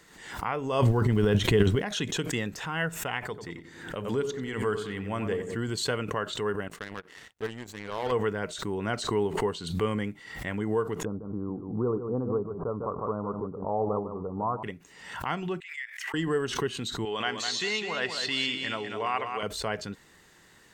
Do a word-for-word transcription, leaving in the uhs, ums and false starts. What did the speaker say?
I love working with educators. We actually took the entire faculty of Lipscomb University in one day through the seven-part StoryBrand framework. They're using it all over that school, and that school, of course, is booming, and we work with them to really integrate the seven-part framework into all levels of their marketing. I'm looking at Three Rivers Christian School, and I'm seeing what I see in a lot of websites, and